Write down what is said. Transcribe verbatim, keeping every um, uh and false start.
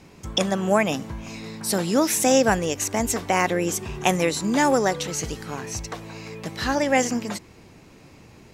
in the morning. So you'll save on the expensive batteries and there's no electricity cost. The polyresin can